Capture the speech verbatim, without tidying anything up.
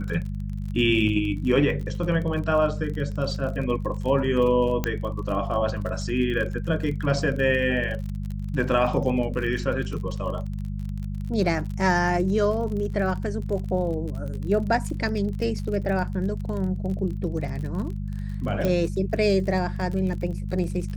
Y, y oye, esto que me comentabas de que estás haciendo el portfolio, de cuando trabajabas en Brasil, etcétera, ¿qué clase de, de trabajo como periodista has hecho tú hasta ahora? Mira, uh, yo, mi trabajo es un poco, yo básicamente estuve trabajando con, con cultura, ¿no? Vale. Eh, siempre he trabajado en la prensa